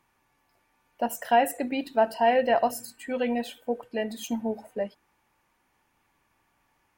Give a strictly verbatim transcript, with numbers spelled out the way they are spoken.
Das Kreisgebiet war Teil der ostthüringisch-vogtländischen Hochflächen.